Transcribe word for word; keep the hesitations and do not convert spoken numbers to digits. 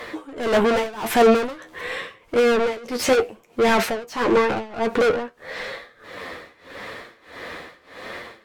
eller hun er i hvert fald med mig, øh, med alle de ting, jeg foretager mig og oplever.